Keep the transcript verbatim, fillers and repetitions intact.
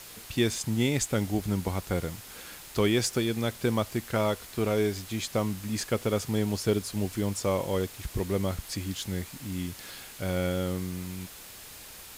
pies nie jest tam głównym bohaterem. To jest to jednak tematyka, która jest gdzieś tam bliska teraz mojemu sercu, mówiąca o jakichś problemach psychicznych i um,